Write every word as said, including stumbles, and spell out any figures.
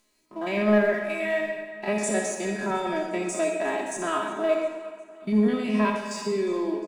glamour and excess income and things like that. It's not. Like, you really have to